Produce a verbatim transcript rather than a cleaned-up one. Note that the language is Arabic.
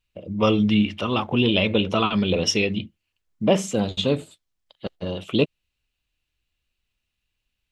بالدي طلع كل اللعيبه اللي طالعه من اللمسيه دي. بس انا شايف آه، فليك